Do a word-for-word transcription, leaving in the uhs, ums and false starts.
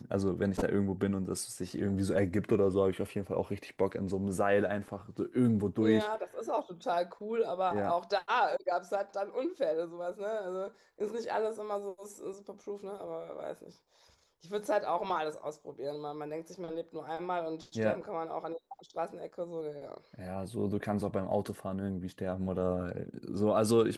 Also wenn ich da irgendwo bin und das sich irgendwie so ergibt oder so, habe ich auf jeden Fall auch richtig Bock in so einem Seil einfach so irgendwo durch. Ja, das ist auch total cool, aber Ja, auch da gab es halt dann Unfälle, sowas, ne? Also ist nicht alles immer so s- super proof, ne? Aber weiß nicht. Ich würde es halt auch mal alles ausprobieren. Man, man denkt sich, man lebt nur einmal und sterben ja, kann man auch an der Straßenecke, so, ja. ja, so, du kannst auch beim Autofahren irgendwie sterben oder so. Also ich